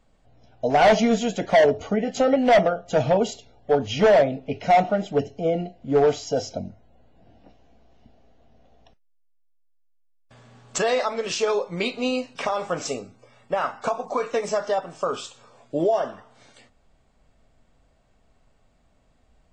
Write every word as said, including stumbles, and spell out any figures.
Allows users to call a predetermined number to host or join a conference within your system. Today I'm going to show Meet Me conferencing. Now, a couple quick things have to happen first. One,